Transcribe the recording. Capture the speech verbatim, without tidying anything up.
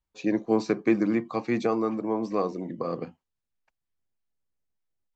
yeni konsept belirleyip kafeyi canlandırmamız lazım gibi abi.